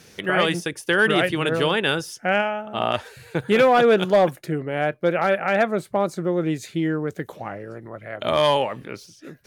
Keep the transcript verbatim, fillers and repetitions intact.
early six thirty if you want to join us. Uh, uh. You know, I would love to, Matt, but I, I have responsibilities here with the choir and what have you. Oh, I'm just